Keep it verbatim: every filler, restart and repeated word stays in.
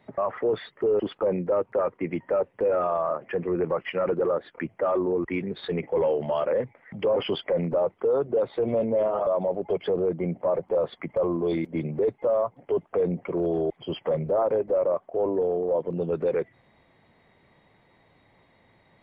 A fost suspendată activitatea centrului de vaccinare de la spitalul din Sân Nicolau Mare, doar suspendată. De asemenea, am avut o cerere din partea spitalului din Beta, tot pentru suspendare, dar acolo, având în vedere